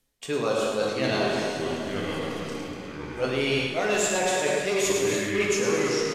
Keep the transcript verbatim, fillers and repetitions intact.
to us within us. For the earnest expectation of the creatures